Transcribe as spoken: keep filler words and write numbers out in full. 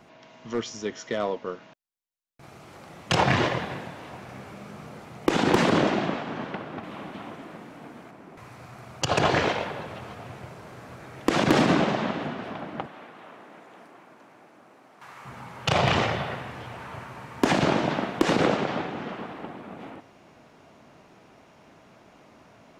versus Excalibur.